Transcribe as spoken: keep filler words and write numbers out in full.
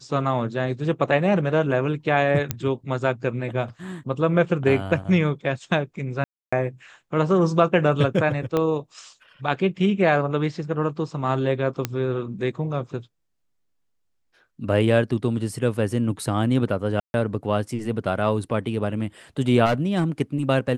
गुस्सा ना हो जाए, तुझे पता है ना यार मेरा लेवल क्या है जोक मजाक करने का। मतलब मैं फिर देखता नहीं हाँ। हूँ कैसा इंसान है। थोड़ा सा उस बात का डर लगता है, नहीं तो बाकी ठीक है यार, मतलब इस चीज का थोड़ा तो संभाल लेगा तो फिर देखूंगा फिर। भाई यार तू तो मुझे सिर्फ ऐसे नुकसान ही बताता जा रहा है और बकवास चीज़ें बता रहा है उस पार्टी के बारे में। तुझे याद नहीं है हम कितनी बार पहले